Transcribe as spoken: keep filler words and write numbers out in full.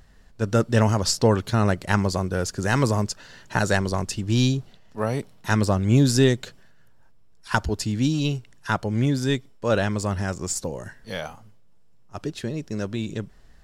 That they don't have a store kind of like Amazon does, because Amazon has Amazon T V, right? Amazon Music, Apple T V, Apple Music, but Amazon has the store. Yeah, I bet you anything they'll be